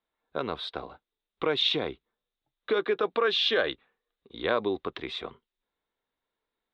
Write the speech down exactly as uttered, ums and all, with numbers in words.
Она встала. «Прощай». «Как это прощай?» Я был потрясен.